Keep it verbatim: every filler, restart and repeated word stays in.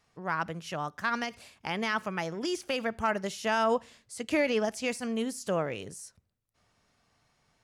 Robin Shaw comic. And now for my least favorite part of the show, security. Let's hear some news stories.